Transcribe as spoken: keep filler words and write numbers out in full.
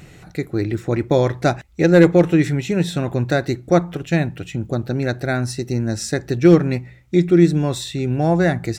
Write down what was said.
anche quelli fuori porta, e all'aeroporto di Fiumicino si sono contati quattrocentocinquantamila transiti in sette giorni. Il turismo si muove anche